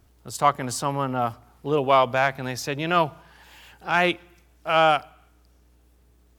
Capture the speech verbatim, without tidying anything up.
I was talking to someone uh, a little while back, and they said, you know, I uh,